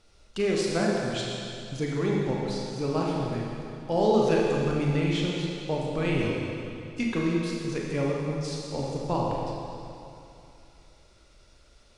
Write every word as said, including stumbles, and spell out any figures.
Chaos vanquished, the Greenpox, the Laughing, all the abominations of Baal, eclipsed the eloquence of the puppet.